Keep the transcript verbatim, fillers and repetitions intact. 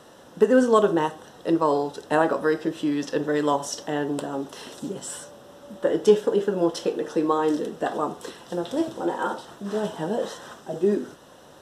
But there was a lot of math involved and I got very confused and very lost, and um, yes, but definitely for the more technically minded, that one. And I've left one out. Do I have it? I do.